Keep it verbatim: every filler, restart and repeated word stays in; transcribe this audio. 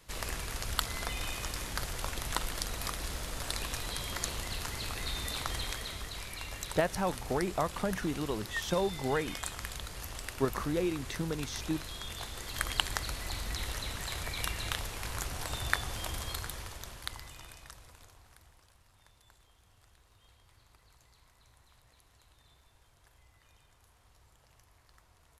That's how great our country is. Literally so great. We're creating too many stupid.